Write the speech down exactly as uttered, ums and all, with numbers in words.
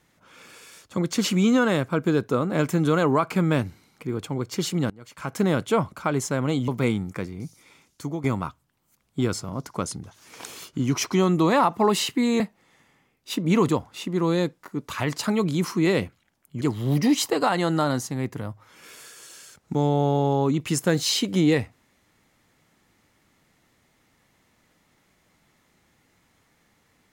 천구백칠십이 년에 발표됐던 엘튼 존의 락앤맨, 그리고 천구백칠십이 년 역시 같은 해였죠. 칼리 사이먼의 Your Ve인까지 두 곡의 음악 이어서 듣고 왔습니다. 이 육십구 년도에 아폴로 십일, 십일 호죠. 십일 호의 그 달 착륙 이후에 이게 우주 시대가 아니었나 하는 생각이 들어요. 뭐 이 비슷한 시기에